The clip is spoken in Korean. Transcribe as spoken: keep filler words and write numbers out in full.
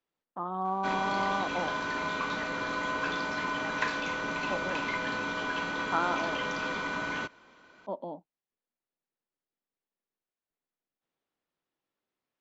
아 어. 어어. 아 어. 어어.